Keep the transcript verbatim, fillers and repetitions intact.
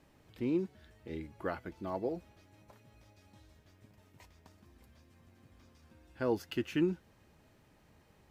a graphic novel. Hell's Kitchen,